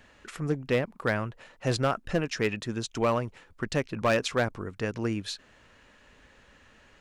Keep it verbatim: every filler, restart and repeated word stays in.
from the damp ground has not penetrated to this dwelling, protected by its wrapper of dead leaves.